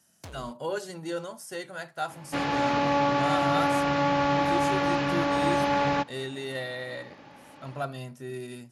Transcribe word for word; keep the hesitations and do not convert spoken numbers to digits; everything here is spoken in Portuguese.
Então, hoje em dia eu não sei como é que tá funcionando, mas o visto de turismo, ele é amplamente